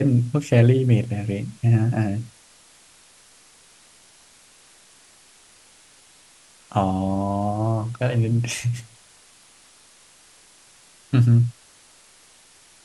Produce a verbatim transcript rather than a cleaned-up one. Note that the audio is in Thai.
เป็นพวกแชรี่เมดอะไรนะฮะอ่าอ๋อก็เลยนึกอือฮึ